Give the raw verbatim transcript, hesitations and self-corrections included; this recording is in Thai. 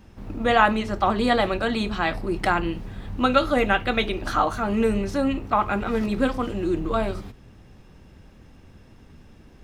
เวลามีสตอรี่อะไรมันก็รีพายคุยกันมันก็เคยนัดกันไปกินข้าวครั้งหนึ่งซึ่งตอนนั้นมันมีเพื่อนคนอื่นๆด้วย